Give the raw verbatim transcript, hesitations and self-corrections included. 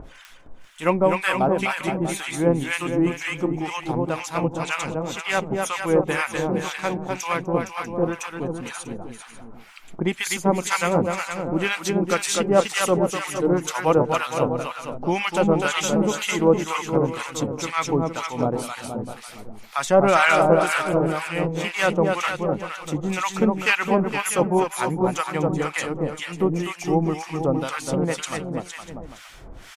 이런 가운데 마르크스 유엔 주의금국 담당 사무처장은 시리아 북서부에 대한 신속한 구조활동 확대를 촉구했습니다. 그리피스 사무처장은 우리는 지금까지 시리아 북서부 문제를 저버렸다면서 구호물자 전달이 신속히 이루어지도록 하는 데 집중하고 있다고 말했습니다. 바샤르 알-아사드 대통령의 시리아 정부는 지진으로 큰 피해를 본 북서부 반군 점령 지역에 인도주의 구호물품 전달을 승인했지만